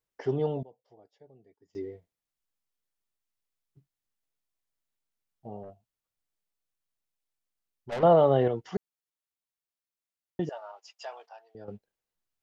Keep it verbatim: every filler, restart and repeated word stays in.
금융 버프가 최곤데, 그지? 어, 너나 나나 이런 풀이잖아. 직장을 다니면